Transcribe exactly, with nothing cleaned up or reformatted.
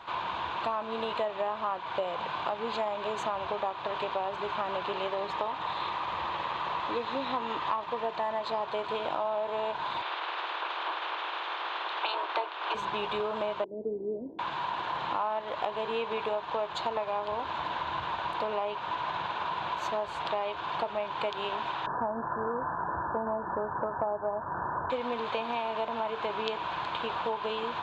काम ही नहीं कर रहा हाथ पैर। अभी जाएंगे शाम को डॉक्टर के पास दिखाने के लिए दोस्तों। यही हम आपको बताना चाहते थे और इन तक इस वीडियो में बने रहिए। और अगर ये वीडियो आपको अच्छा लगा हो तो लाइक, सब्सक्राइब, कमेंट करिए। थैंक यू सो मच दोस्तों। Bye bye. फिर मिलते हैं अगर हमारी तबीयत ठीक हो गई।